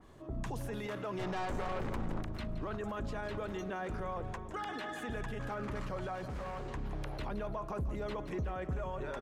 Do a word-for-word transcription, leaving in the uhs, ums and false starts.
Pussy lay down in I road. Run in my child, run in I crowd. Run! Select it and take your life crowd. And your back and steer up in I cloud. Yeah.